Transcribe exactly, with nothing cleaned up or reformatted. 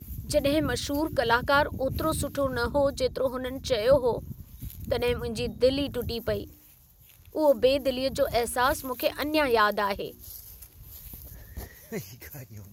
जॾहिं मशहूरु कलाकारु ओतिरो सुठो न हो जेतिरो हुननि चयो हो, तॾहिं मुंहिंजी दिलि ई टुटी पेई। उहो बेदिलीअ जो अहिसासु मूंखे अञा यादि आहे।